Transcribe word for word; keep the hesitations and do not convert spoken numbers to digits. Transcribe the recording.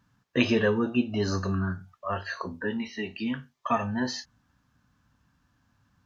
agraw-agi i d-iẓeḍmen ɣer tkebbanit-agi qqaren-as